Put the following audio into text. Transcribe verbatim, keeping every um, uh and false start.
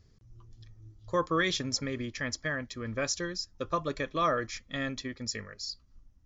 Corporations may be transparent to investors, the public at large, and to consumers.